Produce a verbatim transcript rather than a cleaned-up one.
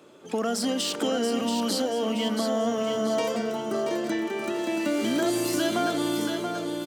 پر از عشق روزای من.